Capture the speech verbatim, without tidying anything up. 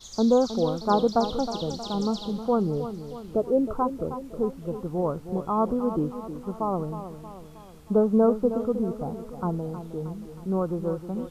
and therefore, guided by precedent, I must inform you that in practice, cases of divorce may all be reduced to the following. There's no physical defect, I may assume, nor desertion,